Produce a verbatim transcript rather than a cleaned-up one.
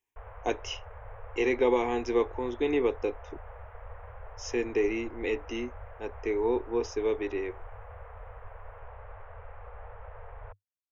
Ati “Erega abahanzi bakunzwe ni batatu, Senderi, Meddy na Theo bose babireba.